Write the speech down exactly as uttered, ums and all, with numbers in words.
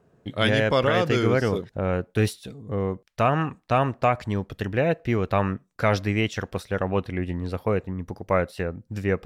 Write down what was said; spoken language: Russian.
Они Я про это и говорю. То есть там, там так не употребляют пиво, там каждый вечер после работы люди не заходят и не покупают себе две